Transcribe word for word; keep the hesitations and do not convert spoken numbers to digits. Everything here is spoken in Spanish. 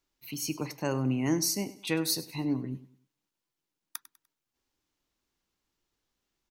Físico estadounidense Joseph Henry.